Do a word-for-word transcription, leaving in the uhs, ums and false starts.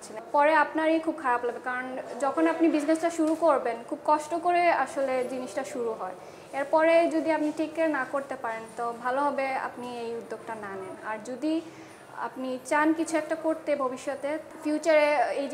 পরে আপনারই খুব খারাপ লাগবে, কারণ যখন আপনি বিজনেসটা শুরু করবেন খুব কষ্ট করে আসলে জিনিসটা শুরু হয়, এরপরে যদি আপনি টেক কেয়ার না করতে পারেন তো ভালো হবে আপনি এই উদ্যোগটা না নেন। আর যদি আপনি চান কিছু একটা করতে ভবিষ্যতে ফিউচারে এই